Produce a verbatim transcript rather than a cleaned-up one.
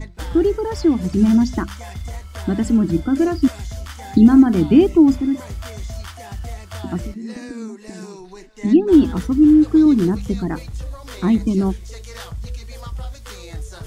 一人暮らしを始めました。私も実家暮らし。今までデートをする遊びに行くようになったり、家に遊びに行くようになってから、相手の